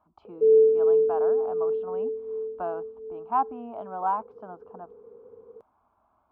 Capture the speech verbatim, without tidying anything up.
to you feeling better emotionally, both being happy and relaxed and those kind of